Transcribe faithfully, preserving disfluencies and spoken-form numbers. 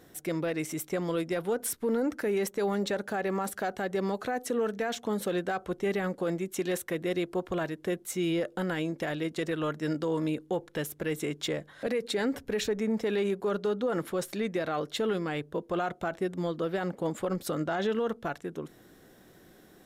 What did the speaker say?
schimbării sistemului de vot, spunând că este o încercare mascată a democraților de a-și consolida puterea în condițiile scăderii popularității înainte alegerilor din două mii optsprezece. Recent, președintele Igor Dodon, fost lider al celui mai popular partid moldovean conform sondajelor, Partidul